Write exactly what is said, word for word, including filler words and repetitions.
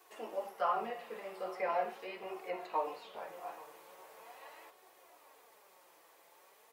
uns damit für den sozialen Frieden in Taunusstein ein.